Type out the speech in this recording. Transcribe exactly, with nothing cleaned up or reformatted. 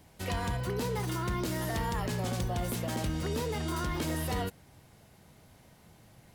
Мне нормально. Так, новая баска. Мне нормально.